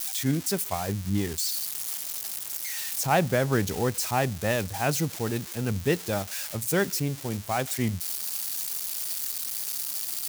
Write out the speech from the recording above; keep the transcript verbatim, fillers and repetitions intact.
two to five years. Thai Beverage or Thai Bev has reported an EBITDA of thirteen point five three